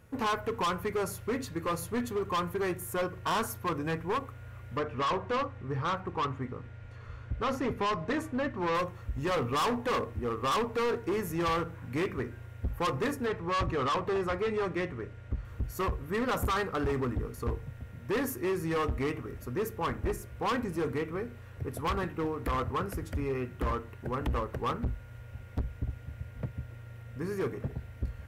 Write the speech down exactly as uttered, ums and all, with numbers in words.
have to configure switch because switch will configure itself as per the network, but router we have to configure. Now see, for this network, your router, your router is your gateway. For this network, your router is again your gateway. So we will assign a label here. So this is your gateway. So this point, this point is your gateway. It's one ninety-two dot one sixty-eight dot one dot one. This is your gateway.